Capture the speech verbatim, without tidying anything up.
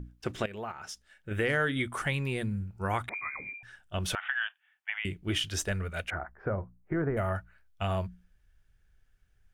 to play last. Their Ukrainian rock. Um, so I figured maybe we should just end with that track. So here they are. Um,